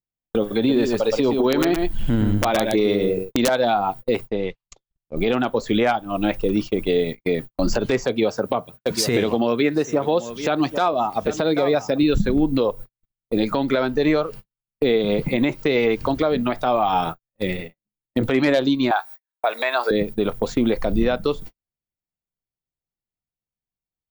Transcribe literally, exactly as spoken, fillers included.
nuestro querido desaparecido Q M mm. para que tirara este, lo que era una posibilidad, no, no es que dije que, que con certeza que iba a ser papa, sí. pero como bien decías sí, vos, bien ya no estaba, a pesar de que había salido segundo en el cónclave anterior, eh, en este cónclave no estaba eh, en primera línea, al menos de, de los posibles candidatos.